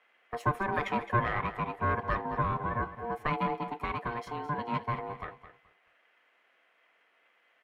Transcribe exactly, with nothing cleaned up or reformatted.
La sua forma circolare che ricorda un romoro lo fa identificare come simbolo di eternità.